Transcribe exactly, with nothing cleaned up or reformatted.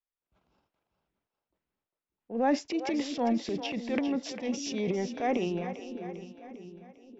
Властитель солнца, четырнадцатая серия, Корея.